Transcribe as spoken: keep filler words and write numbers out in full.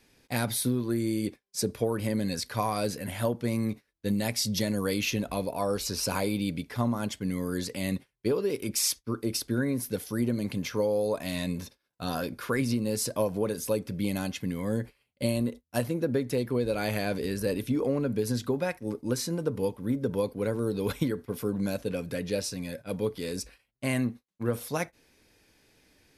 absolutely support him and his cause and helping the next generation of our society become entrepreneurs and be able to exp- experience the freedom and control and uh, craziness of what it's like to be an entrepreneur. And I think the big takeaway that I have is that if you own a business, go back, l- listen to the book, read the book, whatever the way your preferred method of digesting a, a book is, and reflect